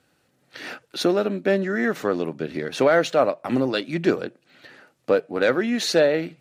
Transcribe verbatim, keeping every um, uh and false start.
So let them bend your ear for a little bit here. So Aristotle, I'm going to let you do it, but whatever you say,